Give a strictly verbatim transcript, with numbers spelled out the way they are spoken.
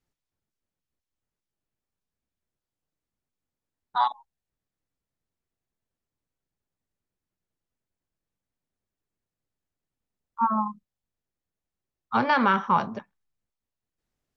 哦，哦，那蛮好的。